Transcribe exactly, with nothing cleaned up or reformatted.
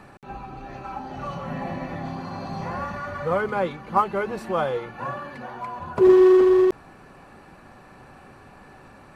No, mate, you can't go this way.